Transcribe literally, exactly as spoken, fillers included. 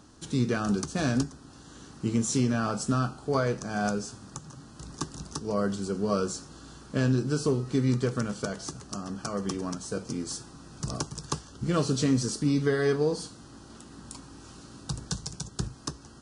fifty down to ten, you can see now it's not quite as large as it was. And this will give you different effects um, however you want to set these up. You can also change the speed variables.